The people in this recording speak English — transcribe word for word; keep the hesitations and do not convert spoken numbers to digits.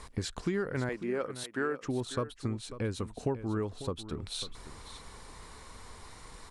is clear an idea of spiritual substance as of corporeal substance.